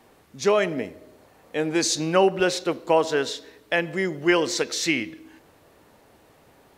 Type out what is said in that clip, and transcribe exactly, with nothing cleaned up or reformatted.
Join me in this noblest of causes, and we will succeed.